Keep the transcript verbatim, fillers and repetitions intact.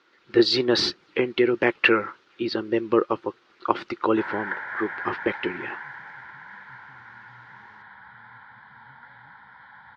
The genus Enterobacter is a member of, a, of the coliform group of bacteria.